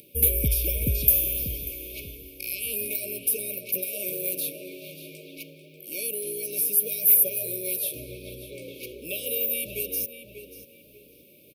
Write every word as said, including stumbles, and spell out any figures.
You're the realest, is why I fuck with you. None of these bitches.